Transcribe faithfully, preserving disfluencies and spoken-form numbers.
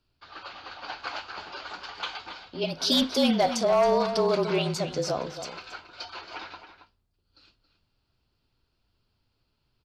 You're gonna keep doing that till all of the little greens have dissolved.